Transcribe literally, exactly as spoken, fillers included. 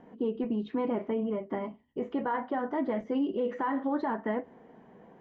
के के बीच में रहता ही रहता है। इसके बाद क्या होता है, जैसे ही एक साल हो जाता है